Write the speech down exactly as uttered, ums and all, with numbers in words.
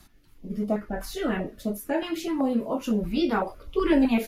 Gdy tak patrzyłem, przedstawił się moim oczom widok, który mnie